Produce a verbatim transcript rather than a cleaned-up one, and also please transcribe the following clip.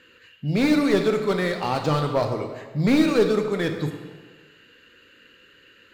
మీరు ఎదుర్కొనే ఆజానుబాహులు, మీరు ఎదుర్కొనే తు